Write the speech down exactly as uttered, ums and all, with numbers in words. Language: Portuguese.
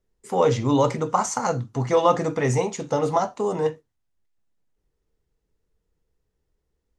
Foge, o Loki do passado. Porque o Loki do presente, o Thanos matou, né?